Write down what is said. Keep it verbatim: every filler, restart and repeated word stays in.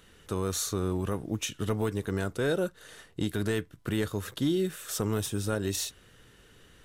с работниками АТР, и когда я приехал в Киев, со мной связались